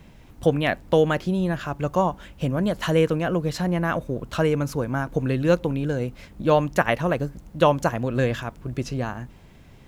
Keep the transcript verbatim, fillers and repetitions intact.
ผมเนี่ยโตมาที่นี่นะครับแล้วก็เห็นว่าเนี่ยทะเลตรงเนี้ยโลเคชันเนี้ยนะโอ้โหทะเลมันสวยมากผมเลยเลือกตรงนี้เลยยอมจ่ายเท่าไหร่ก็ยอมจ่ายหมดเลยครับคุณพิชยา